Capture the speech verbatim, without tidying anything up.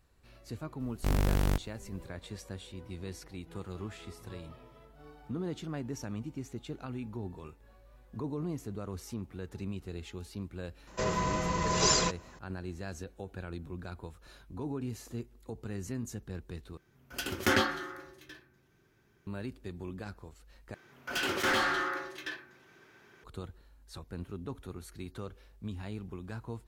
Se fac o mulțime de asociații între acesta și diversi scriitori ruși și străini. Numele cel mai des amintit este cel al lui Gogol. Gogol nu este doar o simplă trimitere și o simplă care analizează opera lui Bulgakov. Gogol este o prezență perpetuă. Mărit pe Bulgakov ca doctor sau pentru doctorul scriitor Mihail Bulgakov,